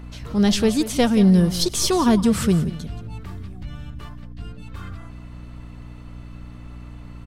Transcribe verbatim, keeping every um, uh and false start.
On a choisi de faire une fiction radiophonique.